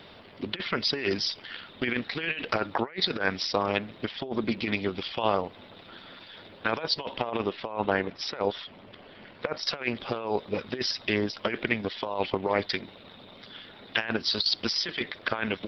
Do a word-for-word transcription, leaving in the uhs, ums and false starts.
The difference is we've included a greater than sign before the beginning of the file. Now that's not part of the file name itself. That's telling Perl that this is opening the file for writing. And it's a specific kind of